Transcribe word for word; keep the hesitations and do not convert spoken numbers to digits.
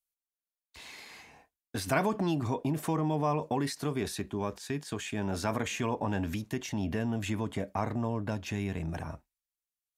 Zdravotník ho informoval o Listrově situaci, což jen završilo onen výtečný den v životě Arnolda J. Rimera.